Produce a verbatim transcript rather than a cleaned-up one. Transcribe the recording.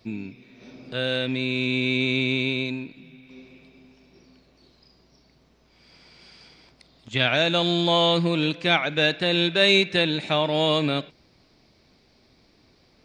آمين. جعل الله الكعبة البيت الحرام